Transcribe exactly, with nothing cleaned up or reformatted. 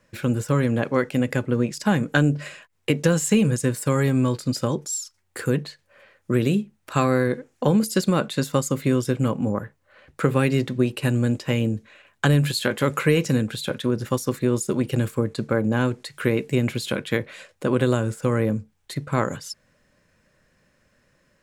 from the Thorium Network in a couple of weeks' time. And it does seem as if thorium molten salts could really power almost as much as fossil fuels, if not more, provided we can maintain an infrastructure or create an infrastructure with the fossil fuels that we can afford to burn now to create the infrastructure that would allow thorium to power us.